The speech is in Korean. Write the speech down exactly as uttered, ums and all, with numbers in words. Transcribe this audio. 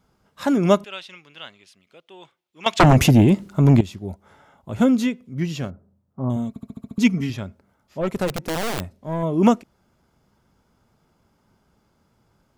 한 음악들 하시는 분들 아니겠습니까? 또 음악 전문 피디 한 분 계시고 어, 현직 뮤지션, 어, 현직 뮤지션 어, 이렇게 다 있기 때문에 어, 음악